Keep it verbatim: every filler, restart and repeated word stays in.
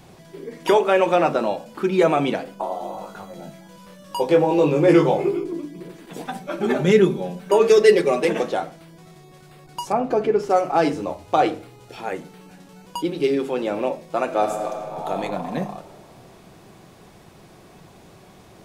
教会の彼方の栗山未来。ああ、カメラ。ポケモンのヌメルゴン。ヌメルゴン。東京電力のでんこちゃん。さんかけるさん 合図のパイ。パイ。響けユーフォニアムの田中飛鳥。赤メガネね。